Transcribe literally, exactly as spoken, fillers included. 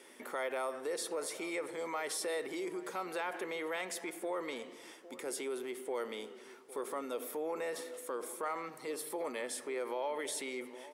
He cried out, "This was he of whom I said, 'He who comes after me ranks before me,' because he was before me. For from the fullness, for from his fullness we have all received